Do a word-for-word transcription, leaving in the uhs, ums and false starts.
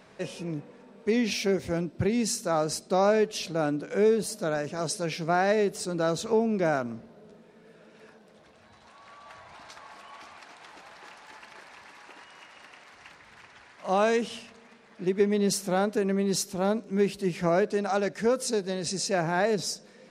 Bischöfe und Priester aus Deutschland, Österreich, aus der Schweiz und aus Ungarn. Euch, liebe Ministrantinnen und Ministranten, möchte ich heute in aller Kürze, denn es ist sehr heiß,